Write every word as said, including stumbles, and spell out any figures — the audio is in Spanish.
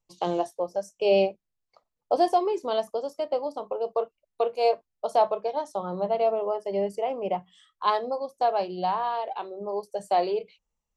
gustan, las cosas que, o sea, eso mismo, las cosas que te gustan, porque, porque, porque, o sea, ¿por qué razón? A mí me daría vergüenza yo decir, ay, mira, a mí me gusta bailar, a mí me gusta salir.